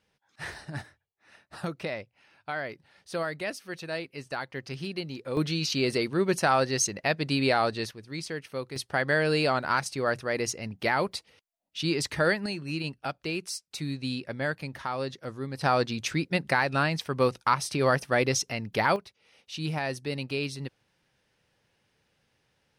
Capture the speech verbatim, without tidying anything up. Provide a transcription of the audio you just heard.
Okay. All right. So our guest for tonight is Doctor Tauhida Neogi. She is a rheumatologist and epidemiologist with research focused primarily on osteoarthritis and gout. She is currently leading updates to the American College of Rheumatology treatment guidelines for both osteoarthritis and gout. She has been engaged in